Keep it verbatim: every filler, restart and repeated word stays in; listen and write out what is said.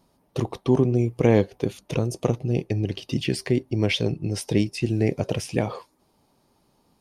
Структурные проекты в транспортной, энергетической и машиностроительной отраслях.